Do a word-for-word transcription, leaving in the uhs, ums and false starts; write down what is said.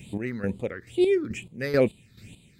reamer and put a huge nailed